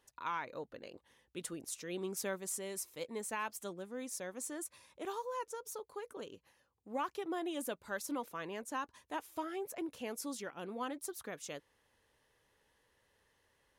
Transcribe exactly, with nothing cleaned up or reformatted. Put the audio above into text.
eye-opening. Between streaming services, fitness apps, delivery services, it all adds up so quickly. Rocket Money is a personal finance app that finds and cancels your unwanted subscription,